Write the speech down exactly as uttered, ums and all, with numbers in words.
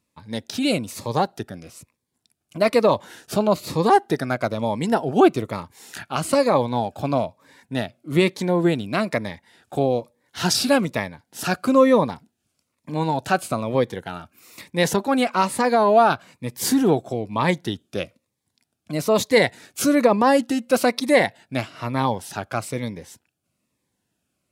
ね、綺麗に育っていくんです。だけどその育っていく中でもみんな覚えてるかな、朝顔のこのね植木の上になんかねこう柱みたいな柵のようなものを立てたの覚えてるかな。ね、そこに朝顔は、ね、鶴をこう巻いていって、ね、そして鶴が巻いていった先で、ね、花を咲かせるんです。